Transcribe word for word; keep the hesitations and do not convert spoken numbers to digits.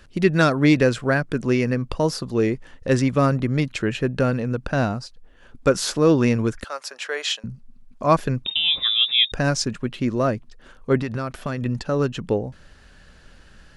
He did not read as rapidly and impulsively as Ivan Dmitrich had done in the past, but slowly and with concentration, often pausing on a passage which he liked or did not find intelligible.